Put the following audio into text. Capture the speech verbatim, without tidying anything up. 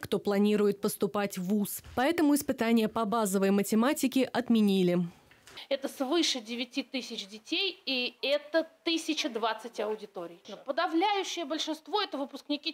кто планирует поступать в вуз. Поэтому испытания по базовой математике отменили. Это свыше девяти тысяч детей, и это тысяча двадцать аудиторий. Но подавляющее большинство – это выпускники